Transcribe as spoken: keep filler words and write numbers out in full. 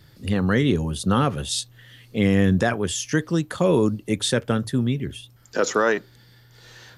ham radio was Novus, and that was strictly code except on two meters. That's right.